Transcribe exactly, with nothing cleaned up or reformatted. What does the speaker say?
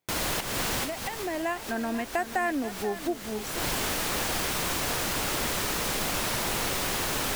Le eme la, nɔnɔmetata nogo bubu.